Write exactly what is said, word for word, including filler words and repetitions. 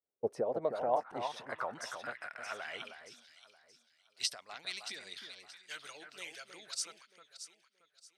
Sozialdemokrat ist ein ganz allein. Ist das langweilig für euch? Ja, überhaupt nicht. Er braucht es nicht.